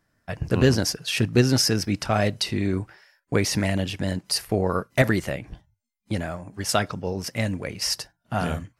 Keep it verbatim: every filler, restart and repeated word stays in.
the mm. businesses? Should businesses be tied to waste management for everything, you know, recyclables and waste? Um, yeah.